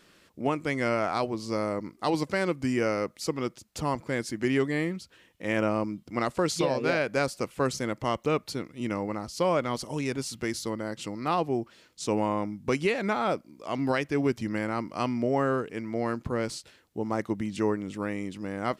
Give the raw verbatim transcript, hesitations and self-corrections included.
one thing uh, I was um, I was a fan of the uh, some of the Tom Clancy video games, and um, when I first saw yeah, that, yeah. that's the first thing that popped up to you know when I saw it, and I was like, oh yeah, this is based on an actual novel. So um, but yeah, nah, I'm right there with you, man. I'm I'm more and more impressed with Michael B. Jordan's range, man. I've